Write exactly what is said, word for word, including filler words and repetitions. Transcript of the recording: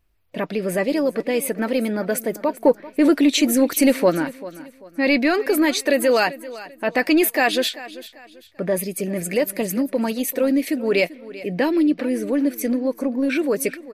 Торопливо заверила, пытаясь одновременно достать папку и выключить звук телефона. «Ребенка, значит, родила? А так и не скажешь». Подозрительный взгляд скользнул по моей стройной фигуре, и дама непроизвольно втянула круглый животик,